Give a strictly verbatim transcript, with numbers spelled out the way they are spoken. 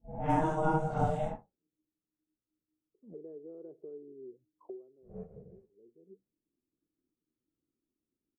Mira, yo ahora estoy jugando en el Lakers.